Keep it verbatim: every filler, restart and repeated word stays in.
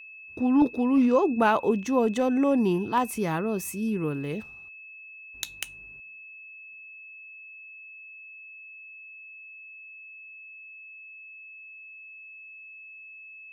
Kùrukùru yóò gba ojú ọjọ́ lónìí láti àárọ̀ sí ìrọ̀lẹ́.